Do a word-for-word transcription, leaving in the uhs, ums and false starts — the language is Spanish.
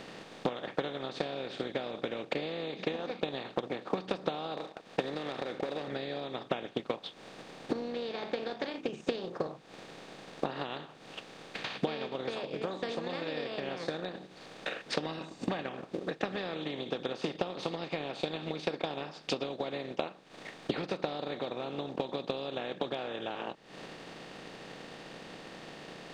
Bueno, espero que no sea desubicado, pero ¿qué, qué edad tenés? Porque justo estaba teniendo unos recuerdos medio nostálgicos. Mira, tengo treinta y cinco. Ajá. Bueno, porque este, somos, somos de milena. generaciones... Somos, bueno, estás medio al límite, pero sí, estamos, somos de generaciones muy cercanas. Yo tengo cuarenta y justo estaba recordando un poco toda la época de la...